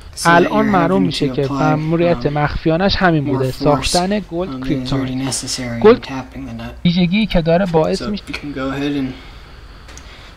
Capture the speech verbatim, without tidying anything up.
الان معلوم میشه که مأموریت مخفیانش همین بوده، ساختن گلد کریپتونیت. گلد ویژگی که داره باعث میشه